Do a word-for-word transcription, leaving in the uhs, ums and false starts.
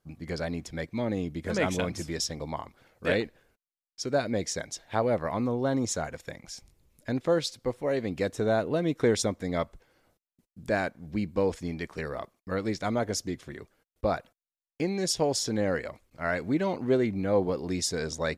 because I need to make money because I'm sense. going to be a single mom, right? Yeah. So that makes sense. However, on the Lenny side of things, and first, before I even get to that, let me clear something up that we both need to clear up, or at least I'm not going to speak for you, but in this whole scenario, all right, we don't really know what Lisa is like